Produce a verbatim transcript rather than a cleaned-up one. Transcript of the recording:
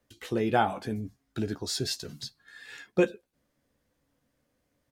played out in political systems. But